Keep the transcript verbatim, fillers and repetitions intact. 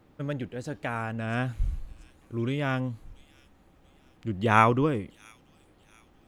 มันมันหยุดราชการนะรู้หรือยังหยุดยาวด้วย